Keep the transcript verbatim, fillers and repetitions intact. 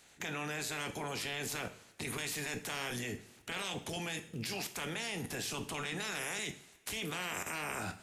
che non essere a conoscenza di questi dettagli, però come giustamente sottolinea lei, chi va a